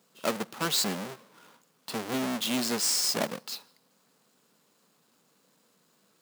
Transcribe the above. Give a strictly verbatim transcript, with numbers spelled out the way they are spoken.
of the person to whom Jesus said it.